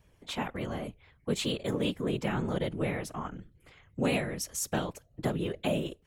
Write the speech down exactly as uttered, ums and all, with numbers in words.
chat relay, which he illegally downloaded Wares on. Wares, spelt W A